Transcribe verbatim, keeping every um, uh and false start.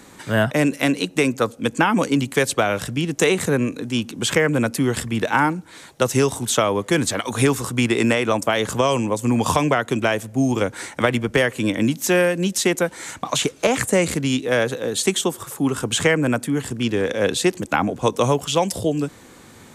Ja. En, en ik denk dat met name in die kwetsbare gebieden... tegen die beschermde natuurgebieden aan... dat heel goed zou kunnen. Er zijn ook heel veel gebieden in Nederland... waar je gewoon, wat we noemen, gangbaar kunt blijven boeren... en waar die beperkingen er niet, uh, niet zitten. Maar als je echt tegen die uh, stikstofgevoelige beschermde natuurgebieden uh, zit... met name op de hoge zandgronden...